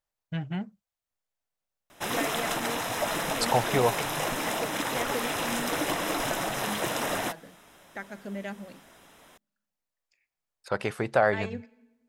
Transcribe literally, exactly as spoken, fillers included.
Uhum. E aí ela meio que Desconfiou. desconfiou, pensou que que a telefonia tá tá muito quebrada, tá com a câmera ruim. Só que aí foi tarde, Aí né? o